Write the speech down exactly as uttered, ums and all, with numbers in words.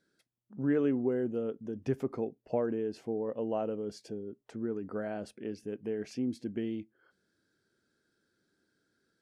really where the, the difficult part is for a lot of us to, to really grasp is that there seems to be